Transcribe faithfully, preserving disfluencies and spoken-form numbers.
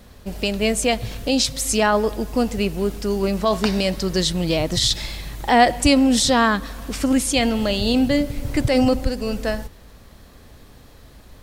Independência, em especial o contributo, o envolvimento das mulheres. Uh, temos já o Feliciano Maimbe, que tem uma pergunta.